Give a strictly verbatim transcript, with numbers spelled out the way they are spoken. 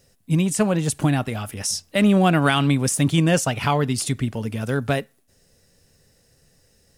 You need someone to just point out the obvious. Anyone around me was thinking this, like, how are these two people together? But